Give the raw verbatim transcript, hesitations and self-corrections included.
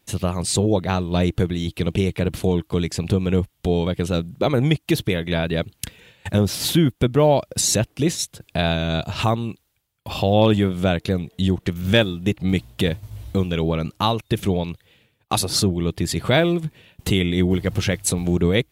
Så att han såg alla i publiken och pekade på folk och liksom tummen upp och verkar så här, ja, men mycket spelglädje. En superbra setlist. Eh, han har ju verkligen gjort väldigt mycket under åren. Allt ifrån alltså solo till sig själv till i olika projekt som Voodoo X